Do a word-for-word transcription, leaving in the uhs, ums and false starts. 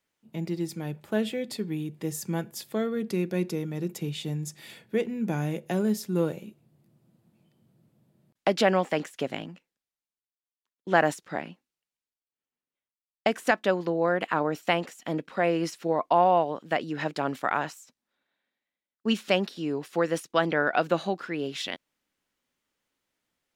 and it is my pleasure to read this month's Forward Day by Day Meditations written by Ellis Loy. A General Thanksgiving. Let us pray. Accept, O Lord, our thanks and praise for all that you have done for us. We thank you for the splendor of the whole creation.